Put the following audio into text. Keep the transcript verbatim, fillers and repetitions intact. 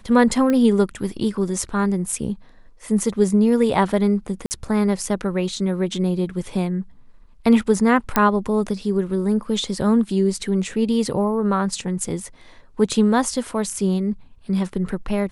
To Montoni he looked with equal despondency, since it was nearly evident that this plan of separation originated with him, and it was not probable that he would relinquish his own views to entreaties or remonstrances which he must have foreseen and have been prepared